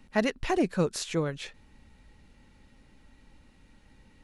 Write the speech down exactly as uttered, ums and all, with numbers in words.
Had it petticoats, George?